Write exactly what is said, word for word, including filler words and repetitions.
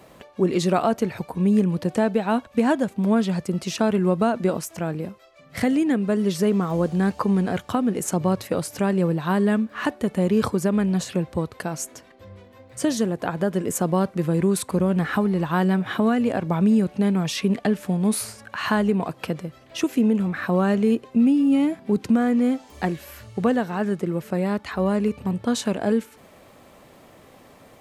والإجراءات الحكومية المتتابعة بهدف مواجهة انتشار الوباء بأستراليا. خلينا نبلش زي ما عودناكم من أرقام الإصابات في أستراليا والعالم حتى تاريخ وزمن نشر البودكاست. سجلت أعداد الإصابات بفيروس كورونا حول العالم حوالي أربعمية واثنين وعشرين ألف ونص حالة مؤكدة، شو في منهم حوالي مية وثمانية ألف، وبلغ عدد الوفيات حوالي ثمانية عشر ألف